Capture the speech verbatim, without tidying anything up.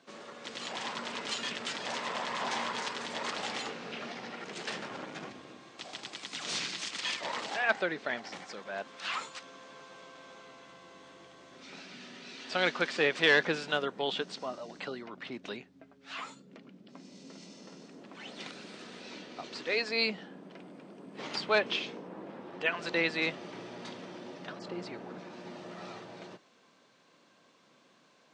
Ah, thirty frames isn't so bad. So I'm going to quick save here because it's another bullshit spot that will kill you repeatedly. Up's a daisy. Switch. Down's a daisy. Down's a daisy or what?